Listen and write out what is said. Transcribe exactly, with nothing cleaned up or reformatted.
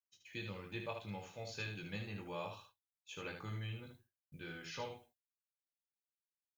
Situé dans le département français de Maine-et-Loire, sur la commune de Champnovaz.